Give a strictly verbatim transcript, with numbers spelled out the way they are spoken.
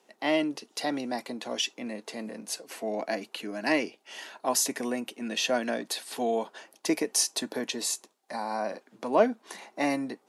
and Tammy McIntosh in attendance for a Q and A. I'll stick a link in the show notes for tickets to purchase uh, below, and